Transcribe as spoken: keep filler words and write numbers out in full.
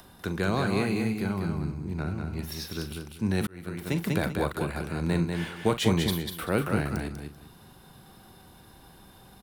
them go, oh yeah, yeah, go, and you know, you sort of never even think about what could happen. And then watching this program,